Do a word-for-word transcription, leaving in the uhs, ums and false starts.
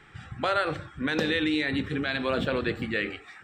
बहरहाल मैंने ले लिए हैं जी, फिर मैंने बोला चलो देखी जाएगी।